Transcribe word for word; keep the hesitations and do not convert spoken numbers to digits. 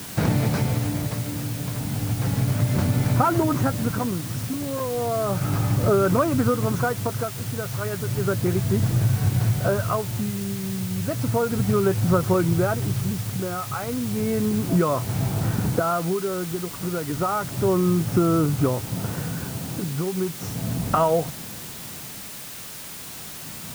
Hallo und herzlich willkommen zur äh, neuen Episode vom Schreiz-Podcast. Ich bin der Schreier und ihr seid hier richtig. Äh, auf die letzte Folge mit den letzten zwei Folgen werde ich nicht mehr eingehen. Ja, da wurde genug drüber gesagt und äh, ja, somit auch